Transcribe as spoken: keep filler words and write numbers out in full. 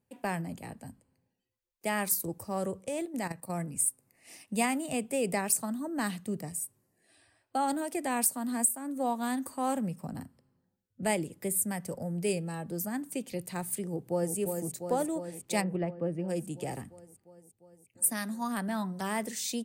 برنگردند. درس و کار و علم در کار نیست. یعنی عده درسخوان‌ها محدود است و آنها که درسخوان هستند واقعا کار می‌کنند. ولی قسمت عمده مرد و زن فکر تفریح و بازی و فوتبال و جنگولک بازی های دیگرند. زنها همه آنقدر شیک